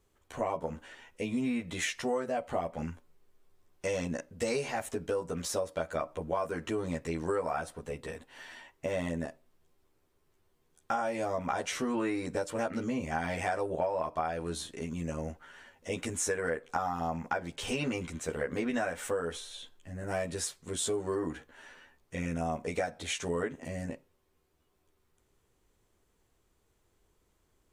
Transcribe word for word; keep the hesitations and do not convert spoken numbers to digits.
problem, and you need to destroy that problem, and they have to build themselves back up. But while they're doing it, they realize what they did. And I, um, I truly, that's what happened to me. I had a wall up. I was, you know, inconsiderate. Um, I became inconsiderate, maybe not at first. And then I just was so rude, and, um, it got destroyed. And